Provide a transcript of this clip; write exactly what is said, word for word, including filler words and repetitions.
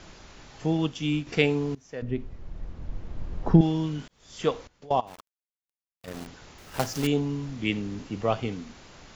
Fuji King Cedric, Khoo Seok Wah, and Haslim bin Ibrahim.